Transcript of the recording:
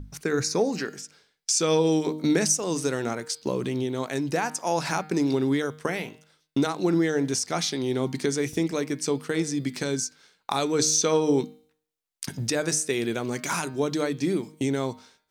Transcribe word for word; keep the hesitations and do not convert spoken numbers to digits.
their soldiers. So missiles that are not exploding, you know, and that's all happening when we are praying, not when we are in discussion, you know, because I think like it's so crazy because I was so devastated. I'm like, God, what do I do? You know,